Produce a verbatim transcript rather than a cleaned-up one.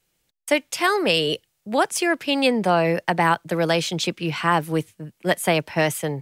So tell me, what's your opinion though about the relationship you have with, let's say, a person